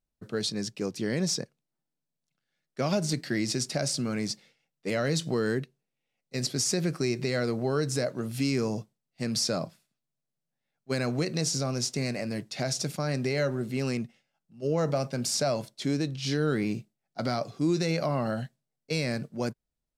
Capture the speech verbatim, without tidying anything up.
a person is guilty or innocent. God's decrees, his testimonies, they are his word, and specifically, they are the words that reveal himself. When a witness is on the stand and they're testifying, they are revealing more about themselves to the jury about who they are and what